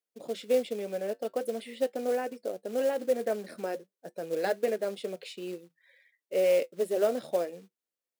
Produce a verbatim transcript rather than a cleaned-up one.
חושבים שמיומנויות רכות זה משהו שאתה נולד איתו, אתה נולד בן אדם נחמד, אתה נולד בן אדם שמקשיב, וזה לא נכון.